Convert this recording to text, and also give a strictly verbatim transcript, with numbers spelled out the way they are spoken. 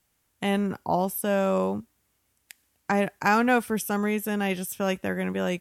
And also, I I don't know, for some reason, I just feel like they're going to be like,